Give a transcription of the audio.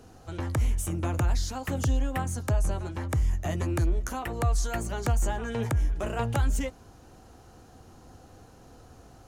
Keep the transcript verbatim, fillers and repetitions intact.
Сен барда шалқып жүріп асып тасамын, әніңнің қабыл алшы жазған жас әнін. Бір аттан сен